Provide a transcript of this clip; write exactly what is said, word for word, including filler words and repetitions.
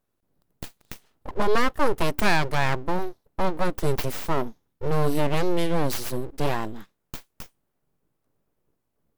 Okpomọkụ nke taa ga-abụ Ọgọst twenty-four na ohere mmiri ozuzo dị ala.